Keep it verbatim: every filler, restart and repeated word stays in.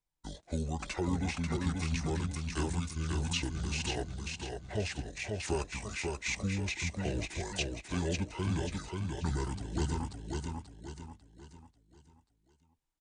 who work tirelessly to keep things running, everything would suddenly stop. Hospitals, factories, schools, and power plants, they all depend on you, no matter the weather, the weather, the weather.